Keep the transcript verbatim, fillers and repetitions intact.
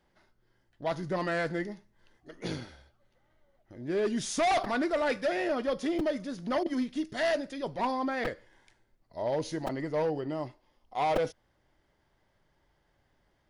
Watch this dumb ass nigga. Yeah, you suck, my nigga. Like, damn, your teammates just know you. He keep passing it to your bomb ass. Oh, shit, my nigga's over now. All that